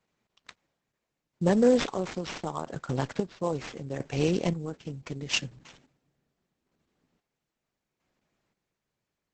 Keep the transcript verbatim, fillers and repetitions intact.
Members also sought a collective voice in their pay and working conditions.